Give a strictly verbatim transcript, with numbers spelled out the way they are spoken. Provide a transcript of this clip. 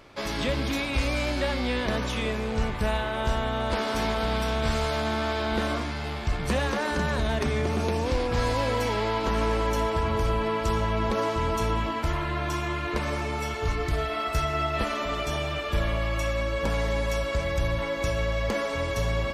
Janji indahnya cinta darimu.